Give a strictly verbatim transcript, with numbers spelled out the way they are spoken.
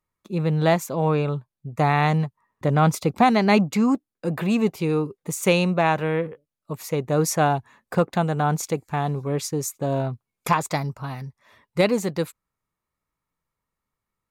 even less oil than the nonstick pan. And I do agree with you, the same batter of, say, dosa cooked on the nonstick pan versus the cast iron pan, there is a difference.